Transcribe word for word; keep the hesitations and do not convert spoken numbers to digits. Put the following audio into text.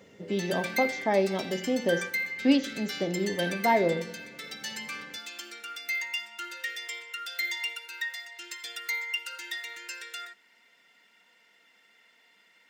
A video of fox trying out the sneakers, which instantly went viral.